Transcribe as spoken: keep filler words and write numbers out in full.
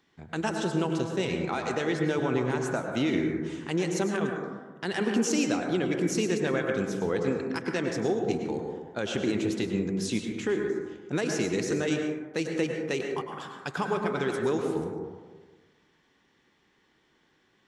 And that's just not a thing. I, there is no one who has that view. And yet somehow, and, and we can see that, you know, we can see there's no evidence for it. And academics of all people uh, should be interested in the pursuit of truth. And they see this and they, they, they, they, I can't work out whether it's willful